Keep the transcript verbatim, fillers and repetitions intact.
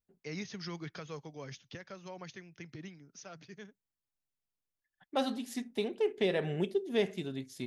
É esse o jogo casual que eu gosto, que é casual, mas tem um temperinho, sabe? Mas o Dixit tem um tempero, é muito divertido o Dixit.